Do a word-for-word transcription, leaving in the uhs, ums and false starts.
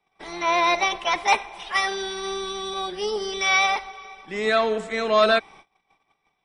لك فتحا مبينا ليغفر لك